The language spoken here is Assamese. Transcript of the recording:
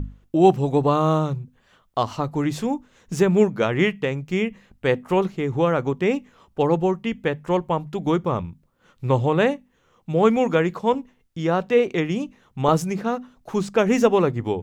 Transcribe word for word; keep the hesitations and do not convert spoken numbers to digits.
অ' ভগৱান, আশা কৰিছোঁ যে মোৰ গাড়ীৰ টেংকিৰ পেট্ৰল শেষ হোৱাৰ আগতেই পৰৱৰ্তী পেট্ৰল পাম্পটো গৈ পাম। নহ'লে মই মোৰ গাড়ীখন ইয়াতেই এৰি মাজনিশা খোজ কাঢ়ি যাব লাগিব।